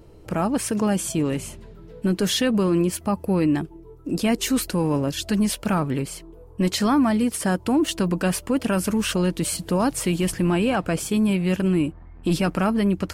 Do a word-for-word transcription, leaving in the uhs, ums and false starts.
Право согласилась. На душе было неспокойно. Я чувствовала, что не справлюсь. Начала молиться о том, чтобы Господь разрушил эту ситуацию, если мои опасения верны, и я правда не подхожу